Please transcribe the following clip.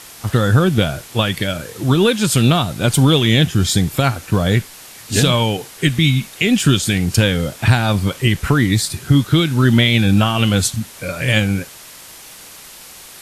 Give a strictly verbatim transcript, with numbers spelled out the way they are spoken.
after I heard that. Like, uh, religious or not, that's a really interesting fact, right? Yeah. So it'd be interesting to have a priest who could remain anonymous uh, and